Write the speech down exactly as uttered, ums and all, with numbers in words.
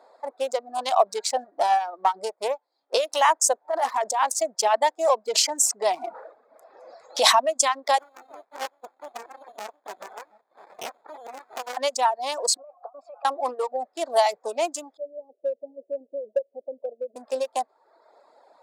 के जब इन्होंने ऑब्जेक्शन मांगे थे, एक लाख सत्तर हजार से ज्यादा के ऑब्जेक्शंस गए हैं कि हमें जानकारी जा रहे हैं, उसमें कम से कम उन लोगों की राय तो लें जिनके लिए आप कहते हैं कि उनकी इज्जत खत्म कर दे, जिनके लिए क्या